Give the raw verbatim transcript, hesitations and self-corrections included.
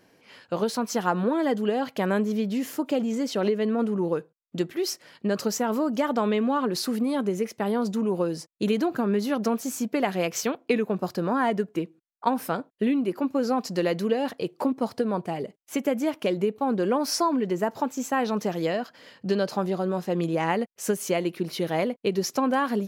ressentira moins la douleur qu'un individu focalisé sur l'événement douloureux. De plus, notre cerveau garde en mémoire le souvenir des expériences douloureuses. Il est donc en mesure d'anticiper la réaction et le comportement à adopter. Enfin, l'une des composantes de la douleur est comportementale, c'est-à-dire qu'elle dépend de l'ensemble des apprentissages antérieurs, de notre environnement familial, social et culturel, et de standards liés